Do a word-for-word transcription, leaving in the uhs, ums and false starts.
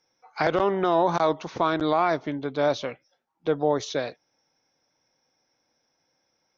"I don't know how to find life in the desert," the boy said.